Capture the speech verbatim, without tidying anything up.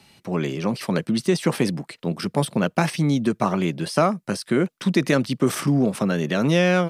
pour les gens qui font de la publicité sur Facebook. Donc je pense qu'on n'a pas fini de parler de ça parce que tout était un petit peu flou en fin d'année dernière.